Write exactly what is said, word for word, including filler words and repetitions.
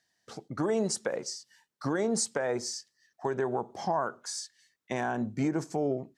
green space, green space where there were parks and beautiful